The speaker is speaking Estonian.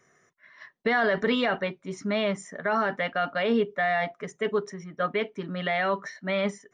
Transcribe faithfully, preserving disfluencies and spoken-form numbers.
Peale PRIA pettis mees rahadega ka ehitajaid, kes tegutsesid objektil, mille jaoks mees